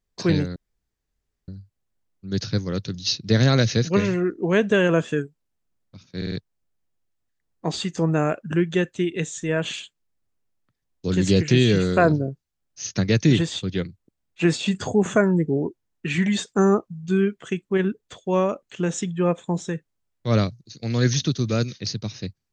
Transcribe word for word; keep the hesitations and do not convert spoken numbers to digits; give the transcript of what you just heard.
Oui, mais... euh, je le mettrais, voilà, top dix. Derrière la fève, Moi, quand même. je... Ouais, derrière la fève. Parfait. Ensuite, on a le gâté S C H. Bon, le Qu'est-ce que je gâté, suis euh, fan. c'est un Je gâté, suis... Podium. Je suis trop fan, les gros. Julius un, deux, Préquel trois, classique du rap français. Voilà. On enlève juste Autobahn et c'est parfait.